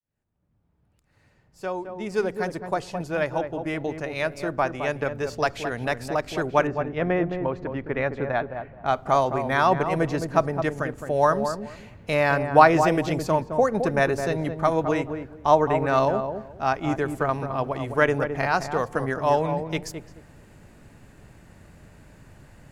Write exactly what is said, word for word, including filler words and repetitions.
So these are the kinds of questions that I hope we'll be able to answer by the end of this lecture and next lecture. What is an image? Most of you could answer that uh, probably now, but images come in different forms. And why is imaging so important to medicine? You probably already know, uh, either from uh, what you've read in the past or from your own experience.